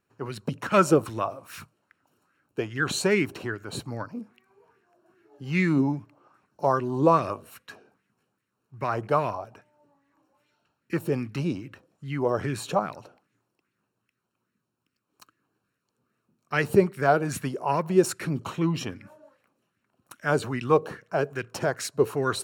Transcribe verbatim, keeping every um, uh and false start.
It was because of love that you're saved here this morning. You are loved by God, if indeed you are his child. I think that is the obvious conclusion as we look at the text before us